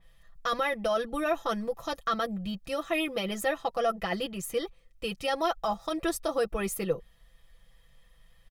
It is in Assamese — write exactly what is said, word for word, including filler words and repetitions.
আমাৰ দলবোৰৰ সন্মুখত আমাক দ্বিতীয় শাৰীৰ মেনেজাৰসকলক গালি দিছিল তেতিয়া মই অসন্তুষ্ট হৈ পৰিছিলোঁ।